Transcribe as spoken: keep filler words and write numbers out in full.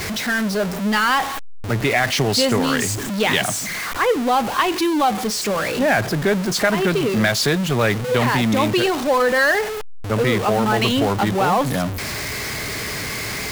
in terms of not like the actual Disney's, story. Yes. Yeah. I love, I do love the story. Yeah, it's a good, it's got a I good do. message. Like, yeah, don't be mean Don't be to, a hoarder. Don't be horrible money, to poor people. Of wealth. Yeah.